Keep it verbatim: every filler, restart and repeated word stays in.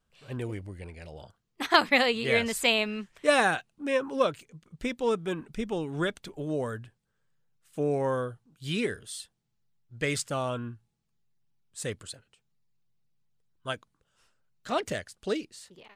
I knew we were going to get along. Oh, really? You're yes. in the same... Yeah. Man, look, people have been... People ripped Ward for years based on save percentage. Like, context, please. Yeah.